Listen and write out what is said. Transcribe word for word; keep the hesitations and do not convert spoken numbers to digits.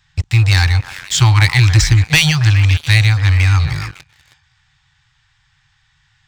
Diario sobre el desempeño del Ministerio de Medio Ambiente.